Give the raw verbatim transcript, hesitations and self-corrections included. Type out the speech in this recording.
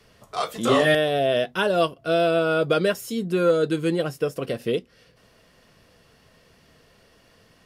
Ah putain. Yeah. Alors, euh, bah merci de, de venir à cet instant café.